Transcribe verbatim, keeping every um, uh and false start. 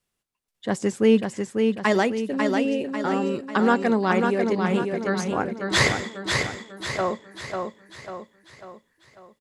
Justice League. Justice League. I liked the movie. I liked. I liked. Um, I'm not gonna lie to you. I didn't hate the first one. So, so, so, so, so.